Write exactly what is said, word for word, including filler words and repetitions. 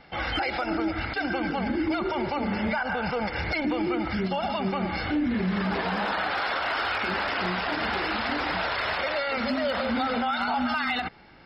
tay phân phân, chân phân phân, ngực phân phân, gan phân phân, tim phân phân, phổi phân phân. Cái này, cái này nói tóm lại là